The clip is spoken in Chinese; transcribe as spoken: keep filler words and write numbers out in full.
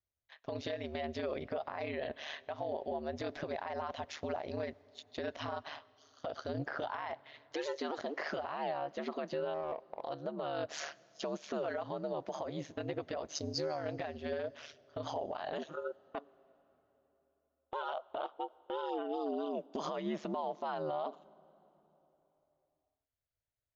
同学里面就有一个 I 人，然后我我们就特别爱拉他出来，因为觉得他很很可爱，就是觉得很可爱啊，就是会觉得哦那么羞涩，然后那么不好意思的那个表情，就让人感觉很好玩。不好意思冒犯了。